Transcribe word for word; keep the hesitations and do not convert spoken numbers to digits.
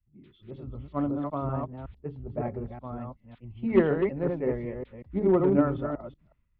So this is the front of the spine. This is the back of the spine. And here, in this area, these are where the nerves are.